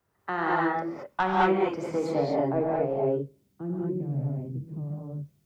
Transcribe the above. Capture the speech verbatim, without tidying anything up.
And I made a decision, okay, I'm going because